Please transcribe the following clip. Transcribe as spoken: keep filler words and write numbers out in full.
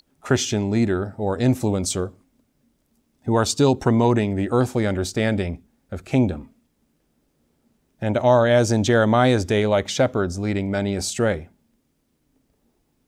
Christian leader or influencer who are still promoting the earthly understanding of kingdom and are, as in Jeremiah's day, like shepherds leading many astray.